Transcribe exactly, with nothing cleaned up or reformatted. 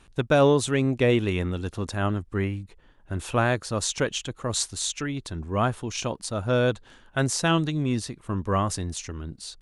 The bells ring gaily in the little town of Brieg, and flags are stretched across the street, and rifle shots are heard, and sounding music from brass instruments.